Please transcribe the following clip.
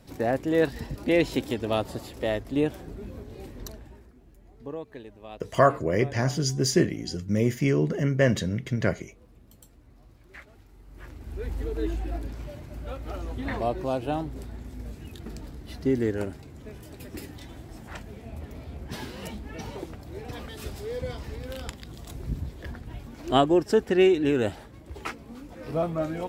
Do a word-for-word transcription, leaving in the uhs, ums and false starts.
пять лир. Персики двадцать пять лир. Брокколи двадцать. The parkway passes the cities of Mayfield and Benton, Kentucky. Баклажан четыре лира. Огурцы три лиры.